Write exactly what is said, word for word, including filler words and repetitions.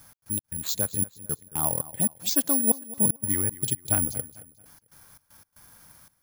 and step into their power. And it was just a wonderful interview. I had such a good time with her.